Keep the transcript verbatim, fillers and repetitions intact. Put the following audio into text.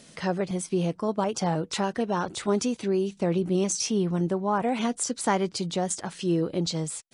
covered his vehicle by tow truck about twenty-three thirty B S T when the water had subsided to just a few inches.